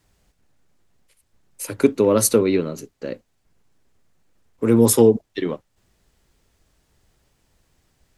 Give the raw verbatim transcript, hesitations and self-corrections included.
サクッと終わらせた方がいいよな、絶対。俺もそう思ってるわ。